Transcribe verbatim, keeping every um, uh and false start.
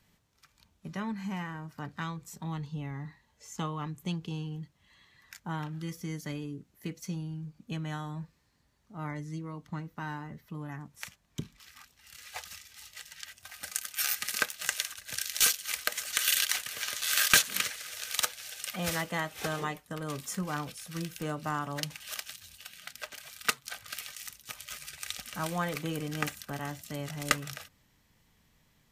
It don't have an ounce on here, so I'm thinking um, this is a fifteen milliliters or zero point five fluid ounce. And I got the like the little two ounce refill bottle. I wanted bigger than this, but I said, hey,